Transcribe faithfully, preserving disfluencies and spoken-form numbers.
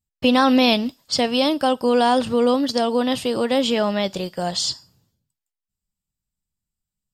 Finalment, sabien calcular els volums d'algunes figures geomètriques.